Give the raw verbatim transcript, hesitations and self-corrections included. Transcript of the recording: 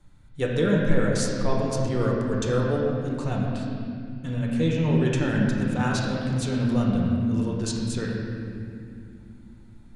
Yet there in Paris, the problems of Europe were terrible and clement, and an occasional return to the vast unconcern of London a little disconcerting.